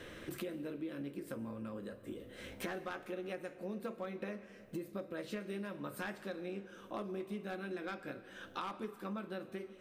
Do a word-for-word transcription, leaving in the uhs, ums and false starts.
इसके अंदर भी आने की संभावना हो जाती है। खैर, बात करेंगे ऐसा कौन सा पॉइंट है जिस पर प्रेशर देना, मसाज करनी और मेथी दाना लगाकर आप इस कमर दर्द से